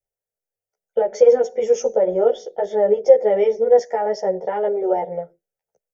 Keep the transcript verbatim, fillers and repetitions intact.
L'accés als pisos superiors es realitza a través d'una escala central amb lluerna.